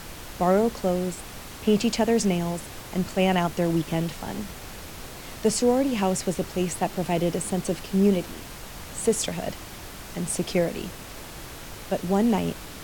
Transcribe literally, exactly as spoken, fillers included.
borrow clothes, paint each other's nails, and plan out their weekend fun. The sorority house was a place that provided a sense of community, sisterhood, and security. But one night,